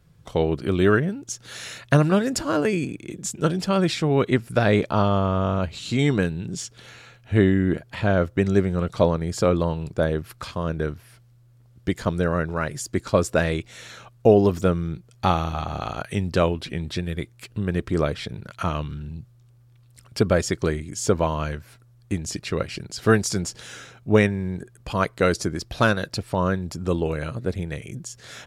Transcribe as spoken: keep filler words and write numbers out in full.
called Illyrians, and I'm not entirely it's not entirely sure if they are humans who have been living on a colony so long they've kind of become their own race, because they all of them uh, indulge in genetic manipulation um, to basically survive in situations. For instance, when Pike goes to this planet to find the lawyer that he needs,